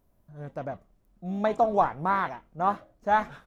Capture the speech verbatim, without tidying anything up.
แต่แบบไม่ต้องหวานมากอ่ะเนาะใช่